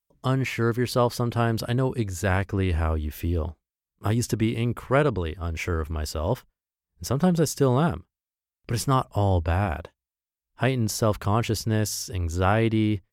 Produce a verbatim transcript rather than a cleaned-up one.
unsure of yourself sometimes, I know exactly how you feel. I used to be incredibly unsure of myself, and sometimes I still am. But it's not all bad. Heightened self-consciousness, anxiety,